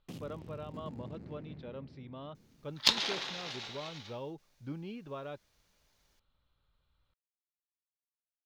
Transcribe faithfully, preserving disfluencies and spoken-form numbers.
પરંપરામાં મહત્ત્વની ચરમસીમા કન્ફ્યુશસના વિદ્વાન ઝૌ દુન્યી દ્વારા